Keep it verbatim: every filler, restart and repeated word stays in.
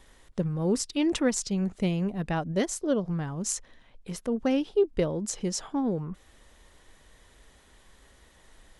The most interesting thing about this little mouse is the way he builds his home.